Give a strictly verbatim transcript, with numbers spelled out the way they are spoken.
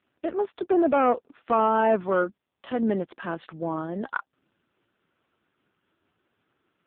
It must have been about five or ten minutes past one.